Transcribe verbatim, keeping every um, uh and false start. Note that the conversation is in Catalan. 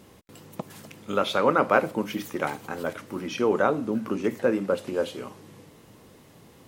La segona part consistirà en l'exposició oral d'un projecte d'investigació.